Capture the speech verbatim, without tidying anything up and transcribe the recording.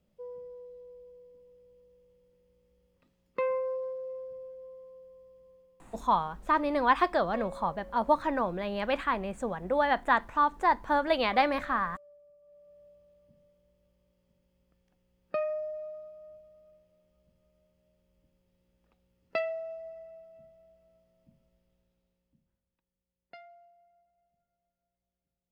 ขอทราบนิดนึงว่าถ้าเกิดว่าหนูขอแบบเอาพวกขนมอะไรเงี้ยไปถ่ายในสวนด้วยแบบจัดพร็อพจัดเพิร์ฟอะไรเงี้ยได้ไหมคะ